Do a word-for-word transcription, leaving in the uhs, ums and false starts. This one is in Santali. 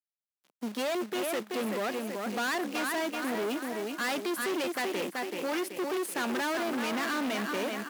ᱜᱮᱞ ᱯᱮ ᱥᱮᱯᱴᱮᱢᱵᱚᱨ ᱵᱟᱨ ᱜᱮᱥᱟᱭ ᱛᱩᱨᱩᱭ ᱟᱭ ᱴᱤ ᱥᱤ ᱞᱮᱠᱟᱛᱮ ᱯᱚᱨᱤᱥᱛᱷᱤᱛᱤ ᱥᱟᱢᱲᱟᱣ ᱨᱮ ᱢᱮᱱᱟᱜᱼᱟ ᱢᱮᱱᱛᱮ